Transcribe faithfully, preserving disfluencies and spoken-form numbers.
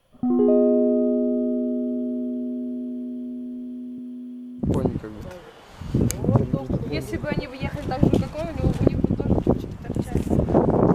Понял, как бы. Если бы они въехали так же, как он, у них бы тоже чуть-чуть торчали.